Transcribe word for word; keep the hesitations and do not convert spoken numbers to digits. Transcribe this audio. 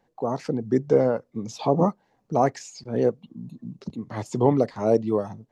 وعارفه ان البيت ده من اصحابها، بالعكس هي هتسيبهم لك عادي